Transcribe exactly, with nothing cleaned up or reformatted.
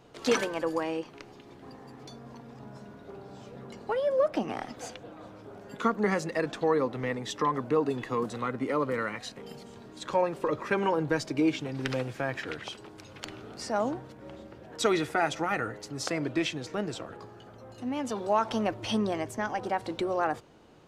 Giving it away. What are you looking at? Carpenter has an editorial demanding stronger building codes in light of the elevator accident. He's calling for a criminal investigation into the manufacturers. So? So he's a fast writer. It's in the same edition as Linda's article. The man's a walking opinion. It's not like you'd have to do a lot of